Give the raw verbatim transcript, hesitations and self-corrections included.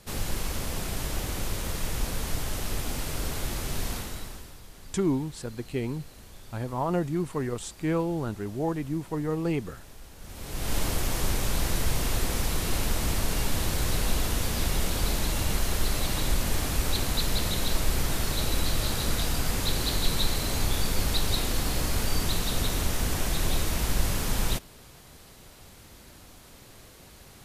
"Two," said the king, "I have honored you for your skill and rewarded you for your labor.